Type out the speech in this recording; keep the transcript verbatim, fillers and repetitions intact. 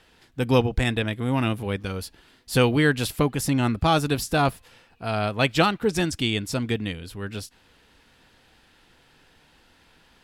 the global pandemic, and we want to avoid those. So we're just focusing on the positive stuff, uh, like John Krasinski in Some Good News. We're just